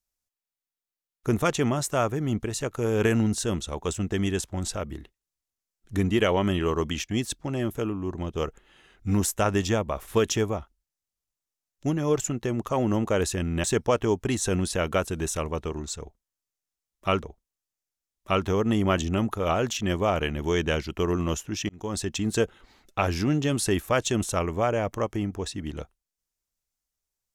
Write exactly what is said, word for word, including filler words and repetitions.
Când facem asta, avem impresia că renunțăm sau că suntem iresponsabili. Gândirea oamenilor obișnuiți spune în felul următor: nu sta degeaba, fă ceva. Uneori suntem ca un om care se, ne- se poate opri să nu se agațe de salvatorul său. Alteori. Alteori ne imaginăm că altcineva are nevoie de ajutorul nostru și, în consecință, ajungem să-i facem salvarea aproape imposibilă.